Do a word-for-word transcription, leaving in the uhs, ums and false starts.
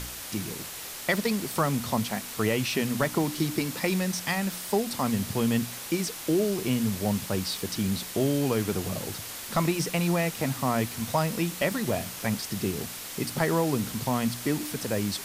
deal. Everything from contract creation, record keeping, payments, and full-time employment is all in one place for teams all over the world. Companies anywhere can hire compliantly everywhere thanks to Deel. It's payroll and compliance built for today's